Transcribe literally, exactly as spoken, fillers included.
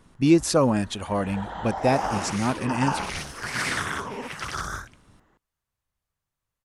Be it so, answered Harding, but that is not an answer.